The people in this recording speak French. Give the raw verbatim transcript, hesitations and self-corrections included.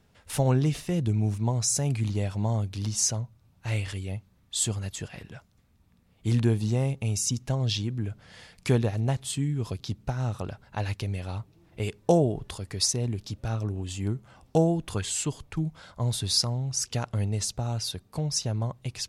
font l'effet de mouvements singulièrement glissants, aériens, surnaturels. Il devient ainsi tangible que la nature qui parle à la caméra est autre que celle qui parle aux yeux, autre surtout en ce sens qu'à un espace consciemment exprimé